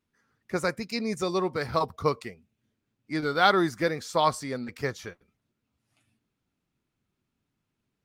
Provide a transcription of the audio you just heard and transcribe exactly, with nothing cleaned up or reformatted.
because I think he needs a little bit of help cooking. Either that or he's getting saucy in the kitchen.